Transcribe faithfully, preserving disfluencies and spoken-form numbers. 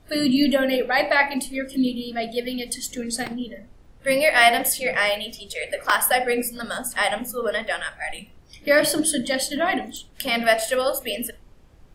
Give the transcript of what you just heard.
food you donate right back into your community by giving it to students that need it. Bring your items to your I N E teacher. The class that brings in the most items will win a donut party. Here are some suggested items. Canned vegetables, beans,